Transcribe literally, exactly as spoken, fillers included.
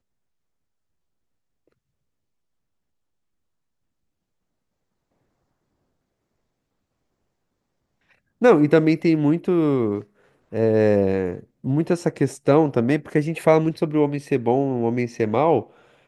Não, e também tem muito, é, muito essa questão também, porque a gente fala muito sobre o homem ser bom, o homem ser mal,